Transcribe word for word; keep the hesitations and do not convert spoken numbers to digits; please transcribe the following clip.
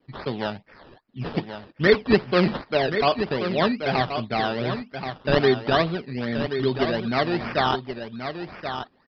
Correct. Make your first bet up to one thousand dollars, and it doesn't win, you'll get another shot, get another shot